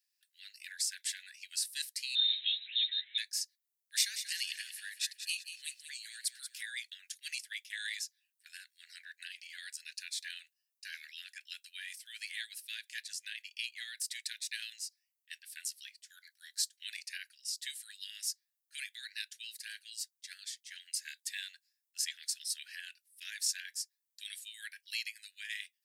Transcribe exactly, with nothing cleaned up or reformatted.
one interception. He was fifteen six. Rashad Penny averaged eight point three yards per carry on twenty-three carries for that one hundred ninety yards and a touchdown. Tyler Lockett led the way through the air with five catches, ninety-eight yards, two touchdowns. And defensively, Jordan Brooks, twenty tackles, two for a loss. Cody Barton had twelve tackles. Josh Jones had ten. The Seahawks also had five sacks. Donna Ford leading the way